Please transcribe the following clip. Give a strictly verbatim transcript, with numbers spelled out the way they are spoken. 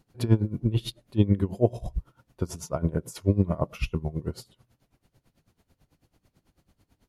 den, nicht den Geruch, dass es eine erzwungene Abstimmung ist.